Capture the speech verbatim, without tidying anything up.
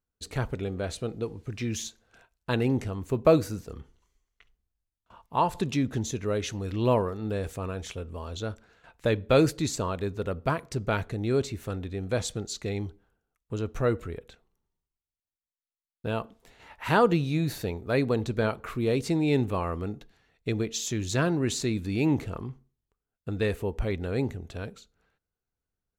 capital investment that would produce an income for both of them. After due consideration with Lauren, their financial advisor, they both decided that a back-to-back annuity-funded investment scheme was appropriate. Now, how do you think they went about creating the environment in which Suzanne received the income and therefore paid no income tax,